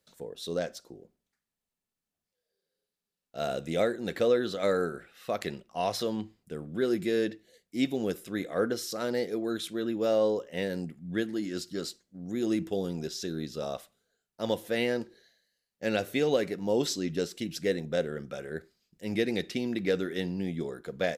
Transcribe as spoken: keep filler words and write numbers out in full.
for. So that's cool. Uh, the art and the colors are fucking awesome. They're really good. Even with three artists on it, it works really well. And Ridley is just really pulling this series off. I'm a fan. And I feel like it mostly just keeps getting better and better. And getting a team together in New York, a